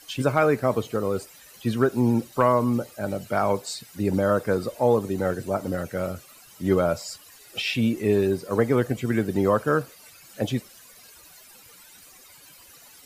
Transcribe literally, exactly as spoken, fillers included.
She's a highly accomplished journalist. She's written from and about the Americas, all over the Americas, Latin America, U S. She is a regular contributor to The New Yorker, and she's